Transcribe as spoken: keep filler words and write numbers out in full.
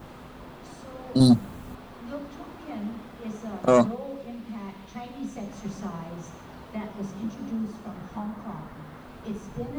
إمم. Yung Tonkin is a آه. low-impact Chinese exercise that was introduced from Hong Kong. It's been